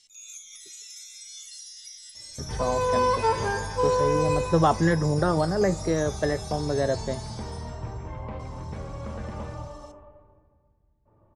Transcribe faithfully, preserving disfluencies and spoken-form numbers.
अच्छा off campus तो सही है, मतलब आपने ढूंढा हुआ ना लाइक प्लेटफॉर्म वगैरह पे।